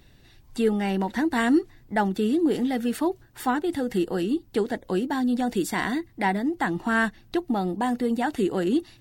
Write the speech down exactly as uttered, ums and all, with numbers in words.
Chiều ngày một tháng tám, đồng chí Nguyễn Lê Vi Phúc, Phó Bí thư Thị ủy, Chủ tịch Ủy ban Nhân dân thị xã đã đến tặng hoa chúc mừng Ban tuyên giáo Thị ủy